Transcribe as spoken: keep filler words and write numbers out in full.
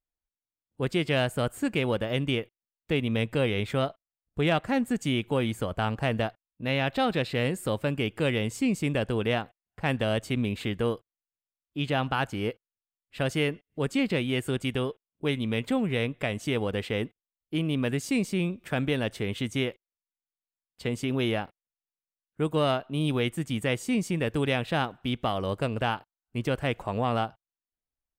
我借着所赐给我的恩典，对你们个人说，不要看自己过于所当看的，乃要照着神所分给个人信心的度量，看得亲民适度。一章八节，首先，我借着耶稣基督为你们众人感谢我的神，因你们的信心传遍了全世界。诚心喂养。如果你以为自己在信心的度量上比保罗更大，你就太狂妄了。